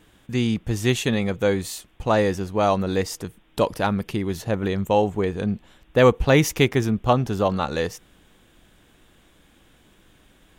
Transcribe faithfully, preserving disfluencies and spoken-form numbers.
the positioning of those players as well on the list of Doctor Anne McKee was heavily involved with, and there were place kickers and punters on that list.